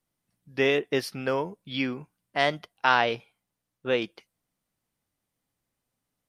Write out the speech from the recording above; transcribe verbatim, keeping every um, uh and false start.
There is no you and I. Wait.